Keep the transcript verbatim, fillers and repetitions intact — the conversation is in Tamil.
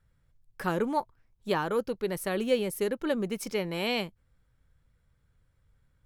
கருமம், யாரோ துப்பின சளிய என் செருப்புல மிதிச்சுட்டேனே.